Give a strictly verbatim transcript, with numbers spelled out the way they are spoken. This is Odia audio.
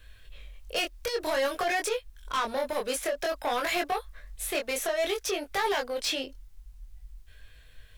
ଏତେ ଭୟଙ୍କର ଯେ ଆମ ଭବିଷ୍ୟତ କ'ଣ ହେବ ସେ ବିଷୟରେ ଚିନ୍ତା ଲାଗୁଛି।